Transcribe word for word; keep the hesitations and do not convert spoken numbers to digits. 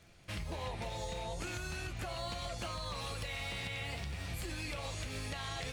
思うことで強くなる